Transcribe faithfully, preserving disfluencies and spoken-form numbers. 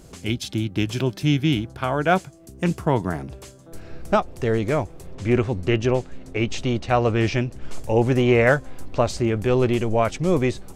H D digital T V powered up and programmed. Oh, there you go. Beautiful digital H D television over the air, plus the ability to watch movies